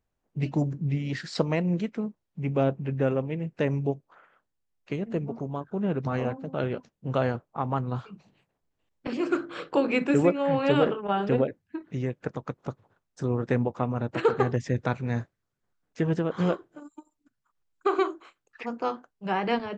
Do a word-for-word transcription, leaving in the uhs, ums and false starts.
di di semen gitu, di di dalam ini tembok. Kayaknya tembok rumahku nih ada mayatnya kali ya. Enggak ya, aman lah. Kok gitu coba, sih ngomongnya coba, horor banget. Coba iya ketok-ketok seluruh tembok kamar takutnya ada setannya. Coba coba coba. Ketok, nggak ada nggak